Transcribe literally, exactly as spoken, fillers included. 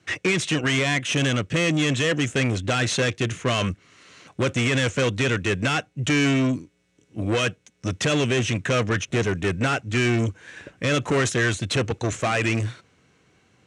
instant reaction and opinions. Everything is dissected from what the N F L did or did not do, what the television coverage did or did not do, and, of course, there's the typical fighting